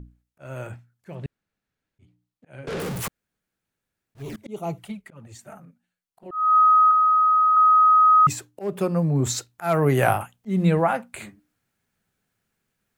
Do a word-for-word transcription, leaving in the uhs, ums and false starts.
euh, euh, Iraqi Kurdistan, called this autonomous area in Iraq,